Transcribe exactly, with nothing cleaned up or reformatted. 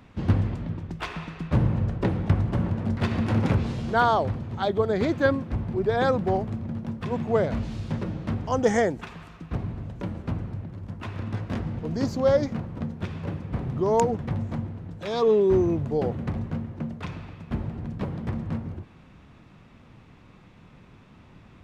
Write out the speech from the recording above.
Now, I'm gonna hit him with the elbow. Look where? On the hand. From this way, go elbow.